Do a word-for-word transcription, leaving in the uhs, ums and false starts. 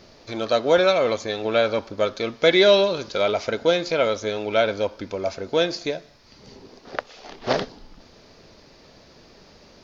Si no te acuerdas, la velocidad angular es dos pi partido el periodo. Si te da la frecuencia, la velocidad angular es dos pi por la frecuencia. ¿Vale?